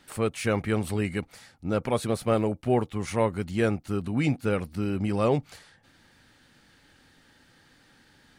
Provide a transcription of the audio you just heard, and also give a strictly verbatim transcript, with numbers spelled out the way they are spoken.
Champions League. Na próxima semana o Porto joga diante do Inter de Milão.